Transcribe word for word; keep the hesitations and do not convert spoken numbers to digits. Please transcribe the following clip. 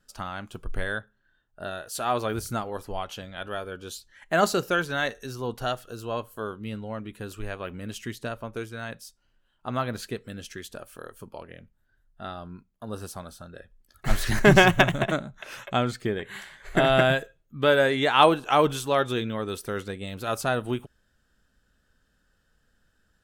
time to prepare. Uh, so I was like, this is not worth watching. I'd rather just... And also Thursday night is a little tough as well for me and Lauren because we have like ministry stuff on Thursday nights. I'm not going to skip ministry stuff for a football game um, unless it's on a Sunday. I'm just kidding. I'm just kidding. Uh, but uh, yeah, I would I would just largely ignore those Thursday games outside of week